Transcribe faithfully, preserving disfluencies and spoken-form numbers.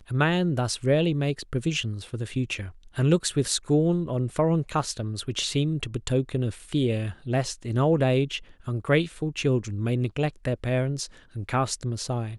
A man thus rarely makes provisions for the future, and looks with scorn on foreign customs which seem to betoken a fear lest in old age ungrateful children may neglect their parents and cast them aside.